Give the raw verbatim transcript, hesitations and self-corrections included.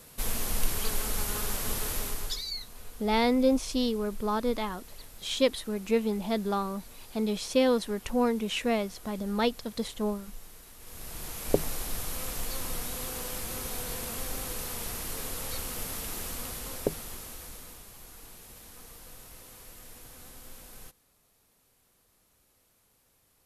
Land and sea were blotted out, the ships were driven headlong, and their sails were torn to shreds by the might of the storm.